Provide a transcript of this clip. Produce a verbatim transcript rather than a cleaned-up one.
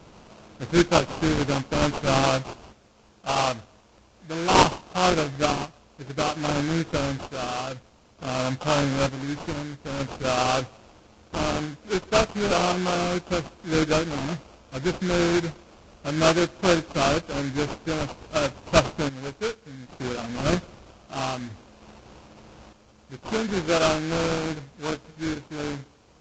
the two such students on Sunshine. Um, the last part of that is about my new Sunshine. Uh, I'm calling Revolution Sunshine. Um, it's actually on my own computer right now. I just made another prototype and just finished uh, testing with it, and you see what I know. Um, the changes that I made were previously